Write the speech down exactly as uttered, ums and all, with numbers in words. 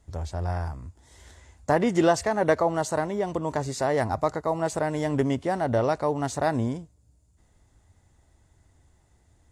Salam. Tadi jelaskan ada kaum Nasrani yang penuh kasih sayang. Apakah kaum Nasrani yang demikian adalah kaum Nasrani